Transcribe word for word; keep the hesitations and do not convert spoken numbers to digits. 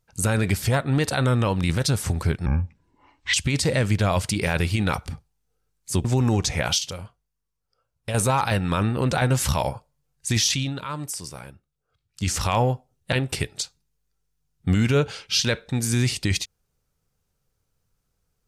seine Gefährten miteinander um die Wette funkelten, spähte er wieder auf die Erde hinab, so wo Not herrschte. Er sah einen Mann und eine Frau. Sie schienen arm zu sein. Die Frau ein Kind. Müde schleppten sie sich durch die